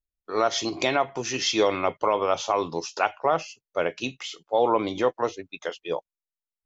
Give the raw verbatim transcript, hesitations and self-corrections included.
La cinquena posició en la prova de salt d'obstacles per equips fou la millor classificació.